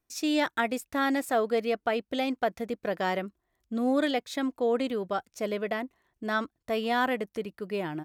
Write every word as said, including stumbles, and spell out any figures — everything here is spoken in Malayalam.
ദേശീയ അടിസ്ഥാന സൗകര്യ പൈപ്പ്ലൈൻ പദ്ധതി പ്രകാരം നൂറ് ലക്ഷം കോടി രൂപ ചെലവിടാൻ നാം തയ്യാറെടുത്തിരിക്കുകയാണ്.